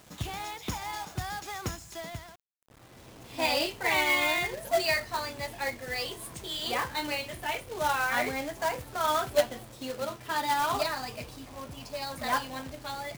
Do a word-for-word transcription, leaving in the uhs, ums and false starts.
Hey friends! We are calling this our Grace tee. Yeah. I'm wearing the size large. I'm wearing the size small. It's got this cute little cutout. Yeah, like a keyhole detail. Is that yep. what you wanted to call it?